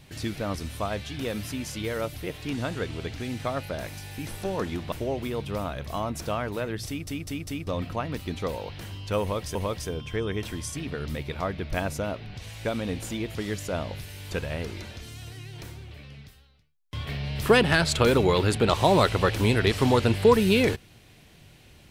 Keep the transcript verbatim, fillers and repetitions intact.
two thousand five G M C Sierra fifteen hundred with a clean Carfax. Before you buy four-wheel drive, OnStar leather seat, T-Bone climate control, tow hooks, hooks, and a trailer hitch receiver make it hard to pass up. Come in and see it for yourself today. Fred Haas Toyota World has been a hallmark of our community for more than forty years.